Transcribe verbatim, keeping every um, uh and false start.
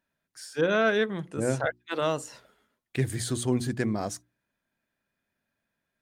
Ja, eben, das ist Ja. halt immer das. Ja, wieso sollen sie den Musk